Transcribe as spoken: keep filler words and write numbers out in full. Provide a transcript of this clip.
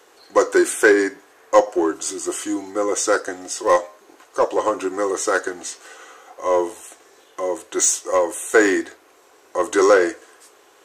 but they fade upwards. There's a few milliseconds, well, a couple of hundred milliseconds of of dis, of fade, of delay